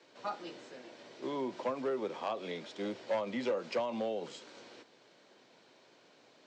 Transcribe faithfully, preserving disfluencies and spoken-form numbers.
hot links in it. Ooh, cornbread with hot links, dude. Oh, and these are John Moles.